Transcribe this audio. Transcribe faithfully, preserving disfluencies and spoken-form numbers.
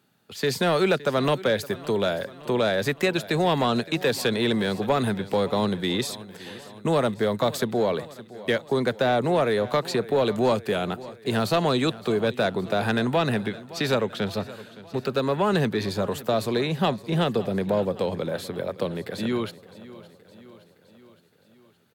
Siis ne on yllättävän nopeasti tulee. tulee. Ja sitten tietysti huomaan itse sen ilmiön, kun vanhempi poika on viisi, nuorempi on kaksi ja puoli. Ja kuinka tämä nuori on kaksi ja puoli vuotiaana ihan samoin juttui vetää kuin tämä hänen vanhempi sisaruksensa. Mutta tämä vanhempi sisarus taas oli ihan, ihan totani vauvatohveleessa vielä ton ikäisenä. Just.